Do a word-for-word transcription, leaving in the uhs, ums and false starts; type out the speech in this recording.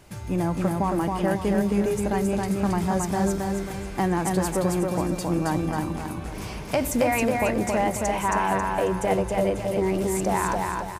you know, perform my caregiving duties that I need for my husband, and that's just really important to me right now. It's very important to us to have a dedicated caring staff.